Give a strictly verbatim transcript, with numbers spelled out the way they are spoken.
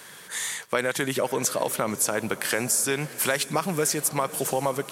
weil natürlich auch unsere Aufnahmezeiten begrenzt sind. Vielleicht machen wir es jetzt mal pro forma wirklich